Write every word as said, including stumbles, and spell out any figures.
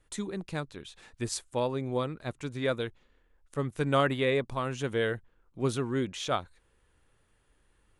Two encounters, this falling one after the other, from Thénardier upon Javert, was a rude shock.